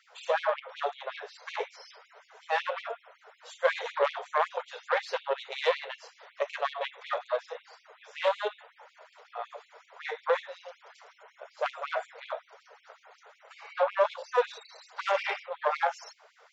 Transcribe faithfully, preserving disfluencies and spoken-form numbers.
showering around the United States, Canada, Australia, where I'm from, which is very similar to here in its economic processes, New Zealand, uh, Great Britain, uh, South Africa. I would also start for us